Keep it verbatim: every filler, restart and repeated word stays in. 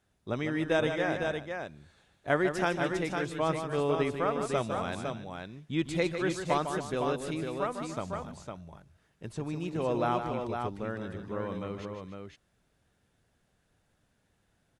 Let me read that again. Every, Every time, time you take responsibility, responsibility from, from someone, someone, you take, take responsibility, responsibility from, someone. from someone. And so, and we, so need we need to allow people to, allow to learn and to grow emotion.